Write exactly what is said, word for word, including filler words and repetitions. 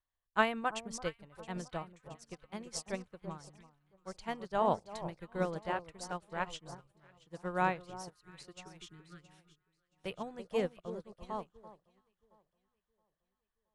I am much mistaken if Emma's doctrines give any strength of mind, or tend at all to make a girl adapt herself rationally to the varieties of her situation in life. They only give a little polish.